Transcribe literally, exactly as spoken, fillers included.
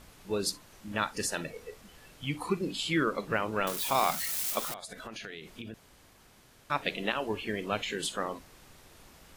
was not disseminated. You couldn't hear a ground round talk across the country, even topic, and now we're hearing lectures from